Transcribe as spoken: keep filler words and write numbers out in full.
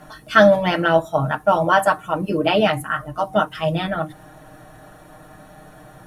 ทางโรงแรมเราขอรับรองว่าจะพร้อมอยู่ได้อย่างสะอาดแล้วก็ปลอดภัยแน่นอน